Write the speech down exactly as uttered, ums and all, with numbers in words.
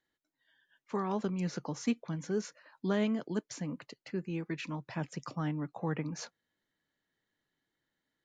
For all the musical sequences, Lang lip-synced to the original Patsy Cline recordings.